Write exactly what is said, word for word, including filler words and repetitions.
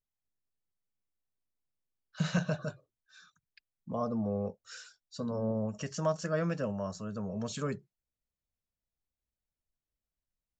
まあでも、その、結末が読めてもまあそれでも面白い